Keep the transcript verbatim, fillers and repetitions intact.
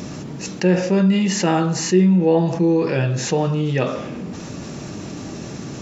Stefanie Sun Sim Wong Hoo and Sonny Yap